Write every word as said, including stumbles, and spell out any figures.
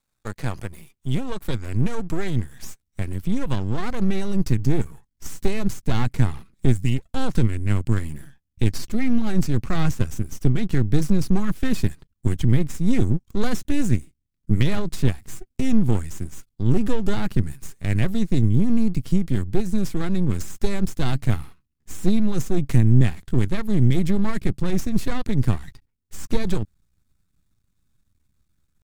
for company. You look for the no-brainers. And if you have a lot of mailing to do, Stamps dot com is the ultimate no-brainer. It streamlines your processes to make your business more efficient, which makes you less busy. Mail checks, invoices, legal documents, and everything you need to keep your business running with Stamps dot com. Seamlessly connect with every major marketplace and shopping cart. Schedule